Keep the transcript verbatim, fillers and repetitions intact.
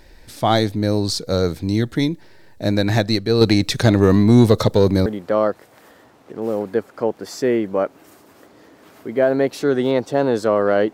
five mils of neoprene, and then had the ability to kind of remove a couple of mils. Pretty dark, getting a little difficult to see, but we got to make sure the antenna is all right.